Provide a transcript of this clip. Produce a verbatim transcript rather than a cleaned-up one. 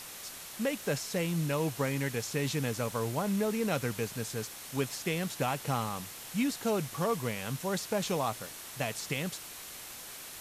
Make the same no-brainer decision as over one million other businesses with Stamps dot com. Use code PROGRAM for a special offer. That's Stamps.